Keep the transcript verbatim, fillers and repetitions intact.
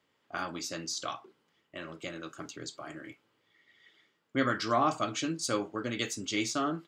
uh, we send stop. And it'll, again, it'll come through as binary. We have our draw function, so we're going to get some JSON